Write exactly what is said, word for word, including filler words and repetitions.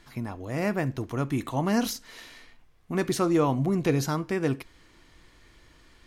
página web, en tu propio e-commerce. Un episodio muy interesante del que